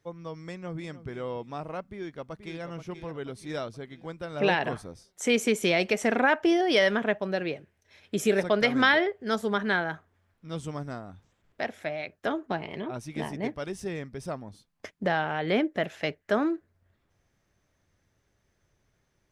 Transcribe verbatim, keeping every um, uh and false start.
respondo menos bien, pero más rápido y capaz que gano yo por velocidad. O sea que cuentan las claro. dos cosas. Sí, sí, sí. Hay que ser rápido y además responder bien. Y si respondes mal, no sumas nada. No sumas nada. Perfecto. Bueno. Así que dale. Si te parece, empezamos. Dale, perfecto.